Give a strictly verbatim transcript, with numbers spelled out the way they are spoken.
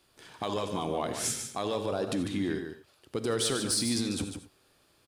I love my wife. I love what I do here. But there are certain seasons